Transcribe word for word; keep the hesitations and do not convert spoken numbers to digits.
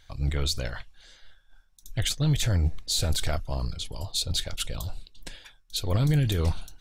button goes there. Actually, let me turn sense cap on as well, sense cap scaling. So what I'm going to do